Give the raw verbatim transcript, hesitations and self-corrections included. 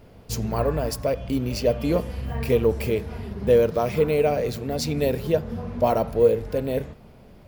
sumaron a esta iniciativa que lo que de verdad genera es una sinergia para poder tener